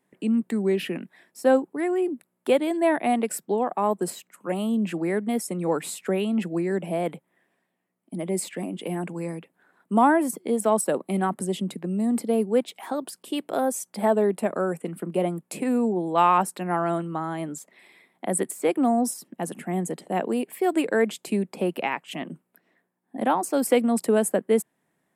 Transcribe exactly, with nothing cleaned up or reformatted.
intuition. So really get in there and explore all the strange weirdness in your strange, weird head. And it is strange and weird. Mars is also in opposition to the moon today, which helps keep us tethered to Earth and from getting too lost in our own minds, as it signals, as a transit, that we feel the urge to take action. It also signals to us that this